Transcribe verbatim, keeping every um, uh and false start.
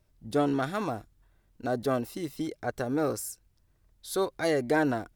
John Mahama na John Fifi Atta Mills so ayɛ Ghana